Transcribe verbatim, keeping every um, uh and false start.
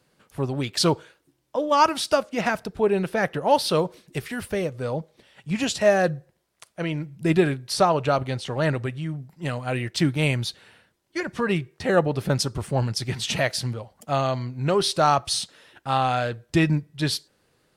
for the week. So a lot of stuff you have to put in a factor. Also, if you're Fayetteville, you just had, I mean, they did a solid job against Orlando, but you, you know, out of your two games, you had a pretty terrible defensive performance against Jacksonville. Um, no stops, uh, didn't just